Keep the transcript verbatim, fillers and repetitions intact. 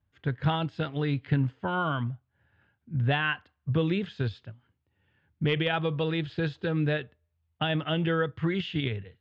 to constantly confirm that belief system. Maybe I have a belief system that I'm underappreciated.